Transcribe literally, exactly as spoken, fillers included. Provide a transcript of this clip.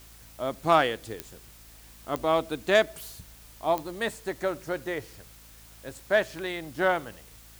uh, pietism, about the depths of the mystical tradition, especially in Germany,